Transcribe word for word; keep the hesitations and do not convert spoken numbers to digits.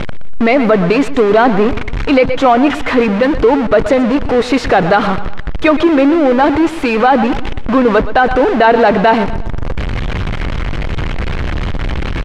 ਮੈਂ ਵੱਡੇ ਸਟੋਰਾਂ ਦੇ ਇਲੈਕਟ੍ਰੋਨਿਕਸ ਖਰੀਦਣ ਤੋਂ ਬਚਣ ਦੀ ਕੋਸ਼ਿਸ਼ ਕਰਦਾ ਹਾਂ ਕਿਉਂਕਿ ਮੈਨੂੰ ਉਹਨਾਂ ਦੀ ਸੇਵਾ ਦੀ ਗੁਣਵੱਤਾ ਤੋਂ ਡਰ ਲੱਗਦਾ ਹੈ।